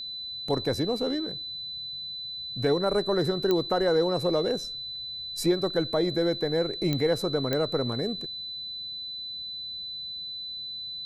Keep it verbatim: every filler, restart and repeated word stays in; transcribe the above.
porque así no se vive. De una recolección tributaria de una sola vez, siento que el país debe tener ingresos de manera permanente.